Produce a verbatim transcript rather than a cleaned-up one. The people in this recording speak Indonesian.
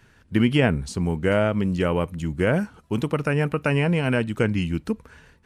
Demikian, semoga menjawab juga untuk pertanyaan-pertanyaan yang Anda ajukan di YouTube.